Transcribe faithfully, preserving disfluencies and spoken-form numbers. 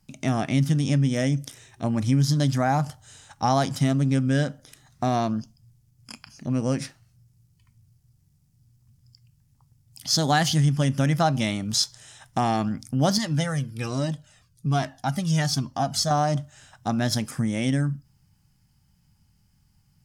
uh, into the N B A um, when he was in the draft. I liked him a good bit. Um, let me look. So last year he played thirty-five games. Um, wasn't very good, but I think he has some upside um, as a creator.